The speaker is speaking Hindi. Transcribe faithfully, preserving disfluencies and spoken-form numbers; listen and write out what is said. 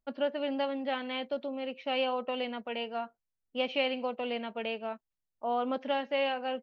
मथुरा से वृंदावन जाना है तो तुम्हें रिक्शा या ऑटो लेना पड़ेगा, या शेयरिंग ऑटो लेना पड़ेगा। और मथुरा से अगर